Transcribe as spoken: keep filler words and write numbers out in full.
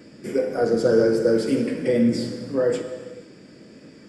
As I say, those, those ink pens wrote